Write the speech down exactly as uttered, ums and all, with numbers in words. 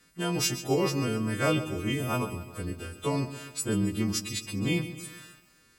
Μια μουσικός με μεγάλη πορεία, άνω των πενήντα ετών, στην ελληνική μουσική σκηνή.